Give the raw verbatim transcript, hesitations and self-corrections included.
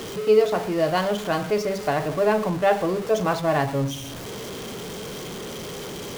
dirigidos a ciudadanos franceses para que puedan comprar productos más baratos.